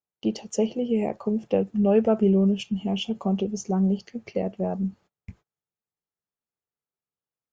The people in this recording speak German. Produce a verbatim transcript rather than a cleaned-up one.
Die tatsächliche Herkunft der neubabylonischen Herrscher konnte bislang nicht geklärt werden.